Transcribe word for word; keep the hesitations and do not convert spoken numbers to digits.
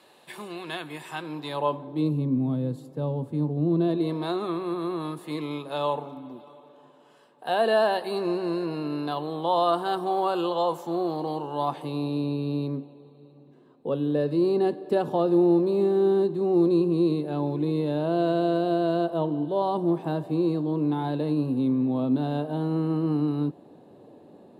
بحمد ربهم ويستغفرون لمن في الأرض ألا إن الله هو الغفور الرحيم والذين اتخذوا من دونه أولياء الله حفيظ عليهم وما أنت